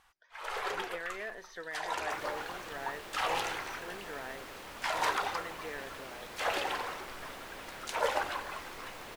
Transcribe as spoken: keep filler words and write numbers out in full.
The area is surrounded by Baldwin Drive, Swin Drive, and Shenandoah Drive.